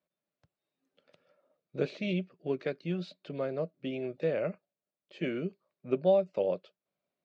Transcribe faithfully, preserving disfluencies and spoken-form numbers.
The sheep will get used to my not being there, too, the boy thought.